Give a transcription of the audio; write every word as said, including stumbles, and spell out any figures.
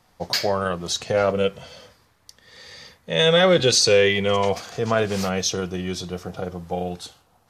corner of this cabinet. And I would just say, you know, it might have been nicer if they used a different type of bolt.